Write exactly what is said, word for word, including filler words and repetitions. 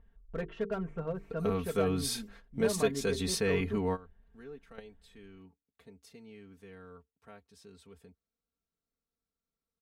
of those mystics, as you say, who are really trying to continue their practices within